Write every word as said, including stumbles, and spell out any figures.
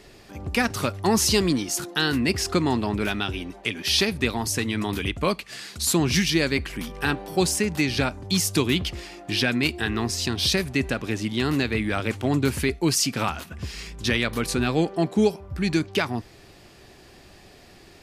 Quatre anciens ministres, un ex-commandant de la marine et le chef des renseignements de l'époque sont jugés avec lui. Un procès déjà historique. Jamais un ancien chef d'État brésilien n'avait eu à répondre de faits aussi graves. Jair Bolsonaro encourt plus de quarante